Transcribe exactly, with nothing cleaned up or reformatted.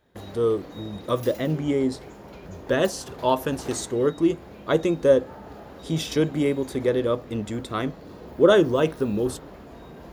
the of the N B A's best offense historically. I think that he should be able to get it up in due time. What I like the most